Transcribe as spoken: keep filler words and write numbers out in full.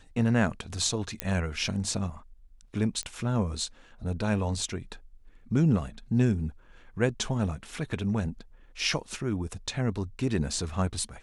In and out of the salty air of Chainsa, glimpsed flowers and a Dailon street. Moonlight, noon, red twilight flickered and went, shot through with the terrible giddiness of hyperspace.